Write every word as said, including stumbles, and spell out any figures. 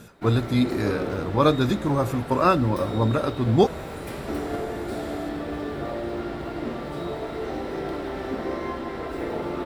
والتي ورد ذكرها في القرآن، وامرأة مؤمنة